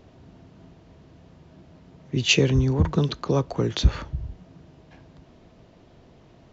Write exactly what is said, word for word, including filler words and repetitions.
вечерний ургант колокольцев